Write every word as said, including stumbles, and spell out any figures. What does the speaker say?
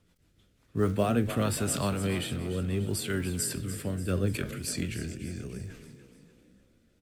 Robotic process automation will enable surgeons to perform delicate procedures easily.